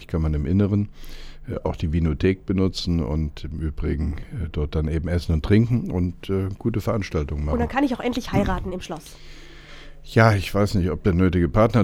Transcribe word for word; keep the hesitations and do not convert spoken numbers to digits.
kann man im Inneren äh, auch die Vinothek benutzen und im Übrigen äh, dort dann eben essen und trinken und äh, gute Veranstaltungen machen. Und dann kann ich auch endlich heiraten im Schloss. Ja, ich weiß nicht, ob der nötige Partner